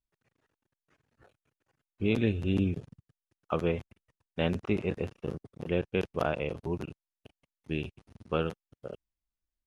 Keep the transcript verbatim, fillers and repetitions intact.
Will heave away. Nancy is stimulated by a would-be burglar.